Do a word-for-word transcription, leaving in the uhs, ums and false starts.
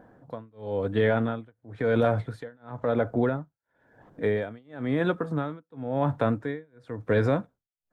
cuando llegan al refugio de las luciérnagas para la cura. Eh, a mí, a mí en lo personal me tomó bastante de sorpresa.